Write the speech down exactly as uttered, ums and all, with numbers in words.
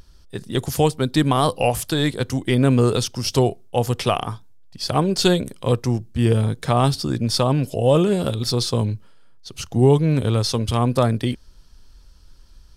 jeg kunne forestille mig, at det er meget ofte, ikke, at du ender med at skulle stå og forklare de samme ting, og du bliver castet i den samme rolle, altså som, som skurken, eller som ham, der er en del